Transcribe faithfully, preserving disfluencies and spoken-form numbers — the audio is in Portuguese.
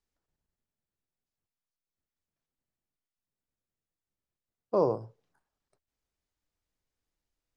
Pô,